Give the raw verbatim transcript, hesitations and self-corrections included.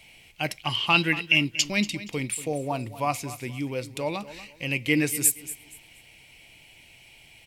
at one hundred twenty point four one versus the U S dollar, and again it's this